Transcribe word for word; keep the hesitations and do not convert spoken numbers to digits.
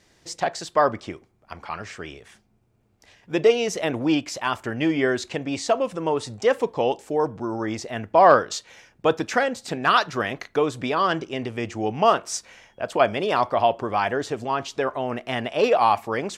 It's Texas Barbecue. I'm Connor Shreve. The days and weeks after New Year's can be some of the most difficult for breweries and bars. But the trend to not drink goes beyond individual months. That's why many alcohol providers have launched their own N A offerings